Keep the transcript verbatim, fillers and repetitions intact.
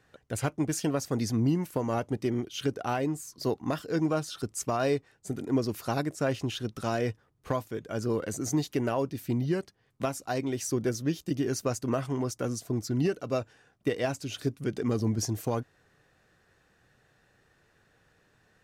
Das hat ein bisschen was von diesem Meme-Format mit dem Schritt eins, so mach irgendwas, Schritt zwei sind dann immer so Fragezeichen, Schritt drei Profit. Also es ist nicht genau definiert, was eigentlich so das Wichtige ist, was du machen musst, dass es funktioniert, aber der erste Schritt wird immer so ein bisschen vor.